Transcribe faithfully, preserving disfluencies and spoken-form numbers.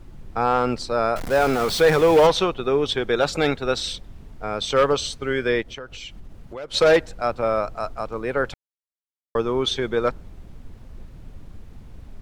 And uh, then I'll say hello also to those who will be listening to this uh, service through the church website at a, at a later time, for those who will be listening